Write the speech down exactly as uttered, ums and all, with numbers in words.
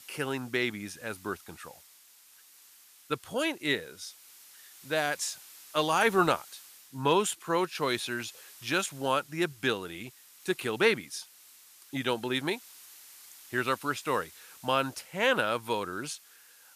killing babies as birth control. The point is that, alive or not, most pro-choicers just want the ability to kill babies. You don't believe me? Here's our first story. Montana voters